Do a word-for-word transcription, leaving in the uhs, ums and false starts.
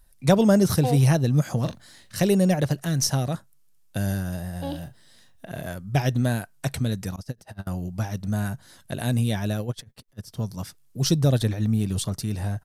قبل ما ندخل في هذا المحور خلينا نعرف الآن سارة آه آه بعد ما أكملت دراستها وبعد ما الآن هي على وشك تتوظف، وش الدرجة العلمية اللي وصلتي لها